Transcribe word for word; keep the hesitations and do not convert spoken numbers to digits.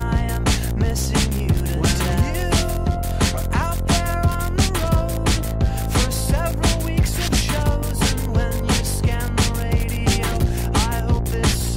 I am missing you to death. You were out there on the road for several weeks of shows, and when you scan the radio, I hope this